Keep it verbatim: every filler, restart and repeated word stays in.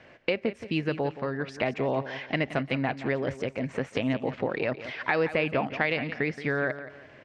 if it's feasible for your schedule and it's something that's realistic and sustainable for you. I would say don't try to increase your